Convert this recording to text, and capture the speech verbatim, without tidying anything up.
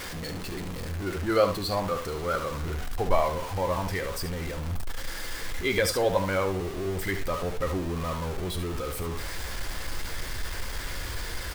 kring hur Juventus har handlat det och även hur Pogba har hanterat sin egen, egen skada med att flytta på operationen och, och så vidare. För